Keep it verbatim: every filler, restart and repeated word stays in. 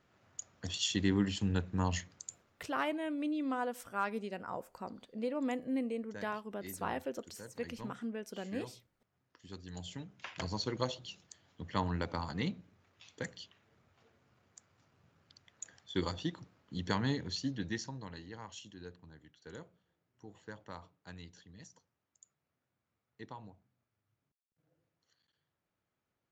Afficher l'évolution de notre marge. Kleine, minimale Frage, die dann aufkommt. In den Momenten, in denen du Tac. darüber Et zweifelst, ob du das wirklich exemple, machen willst oder nicht. Plusieurs dimensions dans un seul graphique. Donc là, on l'a par année. Tac. Ce graphique, il permet aussi de descendre dans la hiérarchie de dates qu'on a vu tout à l'heure pour faire par année et trimestre et par mois.